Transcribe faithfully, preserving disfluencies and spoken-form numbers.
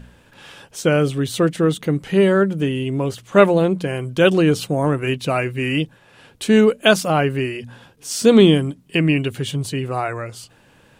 says researchers compared the most prevalent and deadliest form of H I V to S I V, simian immune deficiency virus.